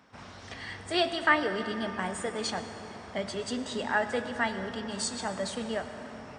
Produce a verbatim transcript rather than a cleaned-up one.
这些地方有一点点白色的小呃结晶体，而这地方有一点点细小的碎裂。